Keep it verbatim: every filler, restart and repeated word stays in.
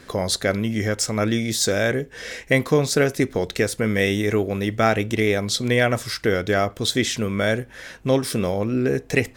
amerikanska nyhetsanalyser, en konservativ podcast med mig, Ronny Berggren, som ni gärna får stödja på Swish-nummer noll sju noll, trettio